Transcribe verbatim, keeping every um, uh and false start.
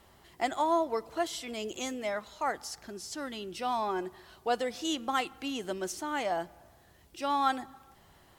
And all were questioning in their hearts concerning John, whether he might be the Messiah. John